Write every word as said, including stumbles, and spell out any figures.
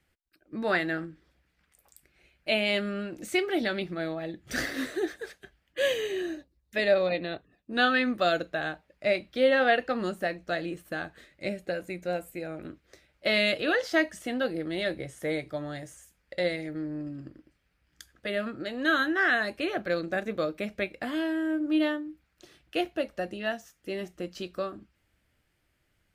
Bueno, em, siempre es lo mismo igual. Pero bueno, no me importa. Eh, quiero ver cómo se actualiza esta situación. Eh, igual ya siento que medio que sé cómo es. Em, pero no, nada, quería preguntar tipo, ¿qué expect- Ah, mira, ¿qué expectativas tiene este chico?